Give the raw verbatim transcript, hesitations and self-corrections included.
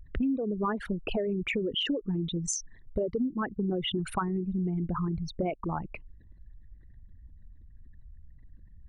pinned on the rifle carrying true at short ranges, but I didn't like the notion of firing at a man behind his back like.